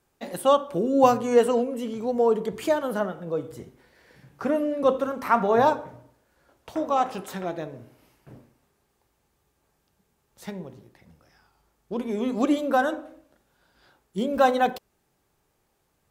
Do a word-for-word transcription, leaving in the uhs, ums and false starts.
그래서 보호하기 위해서 움직이고 뭐 이렇게 피하는 사는 거 있지. 그런 것들은 다 뭐야? 토가 주체가 된 생물이 되는 거야. 우리, 우리 인간은 인간이나